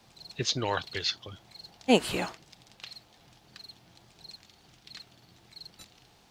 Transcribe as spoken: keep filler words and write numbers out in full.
It's north, basically. Thank you.